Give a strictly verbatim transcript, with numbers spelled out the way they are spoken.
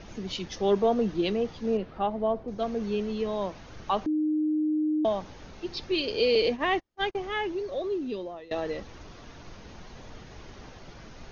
Nasıl bir şey? Çorba mı, yemek mi, kahvaltıda mı yeniyor? Akşam hiçbir e, her sanki her gün onu yiyorlar yani.